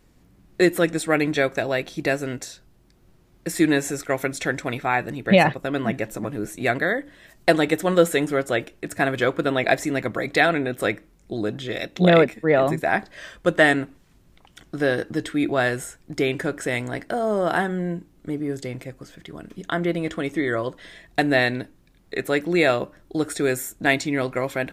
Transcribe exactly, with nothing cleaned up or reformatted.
it's like this running joke that like he doesn't, as soon as his girlfriend's turned twenty-five, then he breaks yeah. up with them and like gets someone who's younger. And like it's one of those things where it's like it's kind of a joke, but then like I've seen like a breakdown and it's like legit. Like, no, it's real. It's exact. But then the the tweet was Dane Cook saying like, oh, I'm maybe it was Dane Cook was fifty-one. I'm dating a twenty-three year old, and then it's like Leo looks to his nineteen year old girlfriend.